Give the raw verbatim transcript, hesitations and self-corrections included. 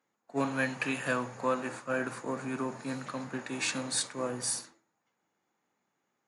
Coventry have qualified for European competitions twice.